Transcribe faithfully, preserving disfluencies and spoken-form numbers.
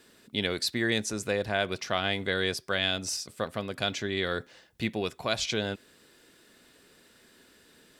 you know, experiences they had had with trying various brands from, from the country, or people with questions.